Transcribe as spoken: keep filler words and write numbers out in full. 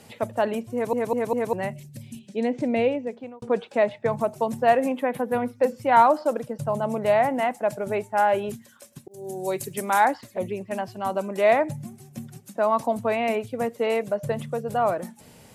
capitalista e revolucionária, né? E nesse mês, aqui no podcast Peão quatro ponto zero, a gente vai fazer um especial sobre a questão da mulher, né? Para aproveitar aí o oito de março, que é o Dia Internacional da Mulher. Então acompanha aí que vai ter bastante coisa da hora.